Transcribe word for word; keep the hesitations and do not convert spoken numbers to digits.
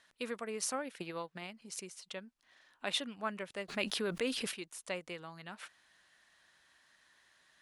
Everybody is sorry for you, old man, he says to Jim. I shouldn't wonder if they'd make you a beak if you'd stayed there long enough.